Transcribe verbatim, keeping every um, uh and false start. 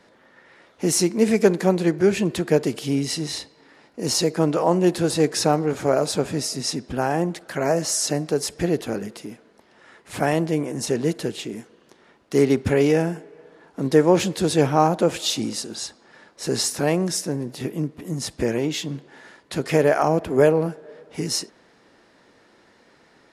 His significant contribution to catechesis is second only to the example for us of his disciplined, Christ-centered spirituality, finding in the liturgy, daily prayer, and devotion to the heart of Jesus, the strength and inspiration to carry out well his